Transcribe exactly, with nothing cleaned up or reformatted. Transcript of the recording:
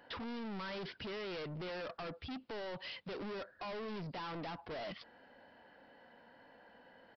tween life period, there are people that we're always bound up with.